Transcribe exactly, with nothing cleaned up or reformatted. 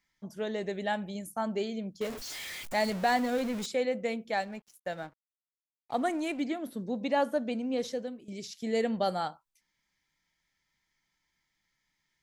kontrol edebilen bir insan değilim ki. Yani ben öyle bir şeyle denk gelmek istemem. Ama niye biliyor musun? Bu biraz da benim yaşadığım ilişkilerim bana